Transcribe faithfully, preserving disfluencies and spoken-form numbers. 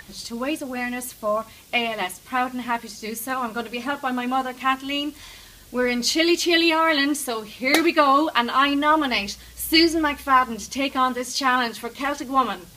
to raise awareness for A L S. Proud and happy to do so. I'm going to be helped by my mother, Kathleen. We're in chilly, chilly Ireland, so here we go. And I nominate Susan McFadden to take on this challenge for Celtic Woman.